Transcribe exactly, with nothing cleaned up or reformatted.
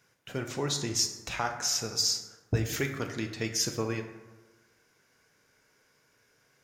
To enforce these taxes, they frequently take civilian